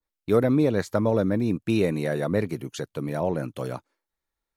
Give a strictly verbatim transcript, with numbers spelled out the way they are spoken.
joiden mielestä me olemme niin pieniä ja merkityksettömiä olentoja,